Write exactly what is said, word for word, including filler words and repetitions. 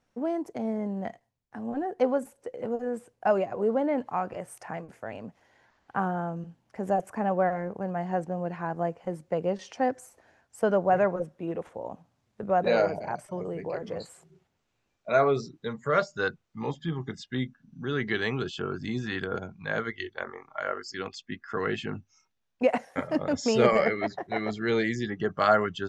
Went in, I want to, it was, it was, oh yeah, we went in August time frame. Um, because that's kind of where when my husband would have like his biggest trips. So the weather was beautiful. The weather Yeah, was I absolutely think it was. gorgeous. And I was impressed that most people could speak really good English. So it was easy to navigate. I mean, I obviously don't speak Croatian, Yeah, uh, me so either. it was it was really easy to get by with just